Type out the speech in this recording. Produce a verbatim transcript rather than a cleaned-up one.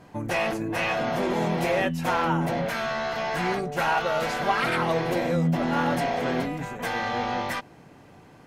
Dancing and the moon gets hot. You drive us wild, we'll drive you crazy.